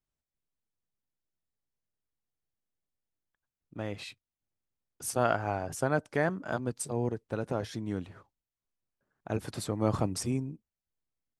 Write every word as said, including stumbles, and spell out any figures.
ماشي. س... ها، سنة كام قامت ثورة ثلاثة وعشرين يوليو؟ ألف وتسعمية وخمسين،